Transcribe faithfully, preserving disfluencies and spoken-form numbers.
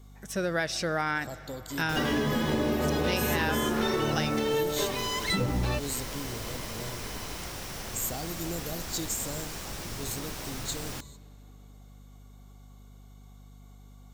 to the restaurant. Um, they have like